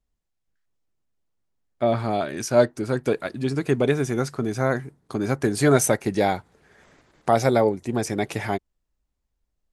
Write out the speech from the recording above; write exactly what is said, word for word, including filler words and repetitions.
Ajá, exacto, exacto. Ah, yo siento que hay varias escenas con esa, con esa tensión hasta que ya pasa la última escena que Hank.